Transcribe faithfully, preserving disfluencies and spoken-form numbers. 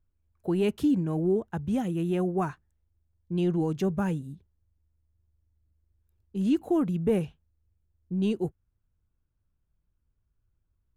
kò yẹ kí ìnáwó àbí ayẹyẹ wà ní irú ọjọ́ báyìí. Èyí kò rí bẹ́ẹ̀ ní òpin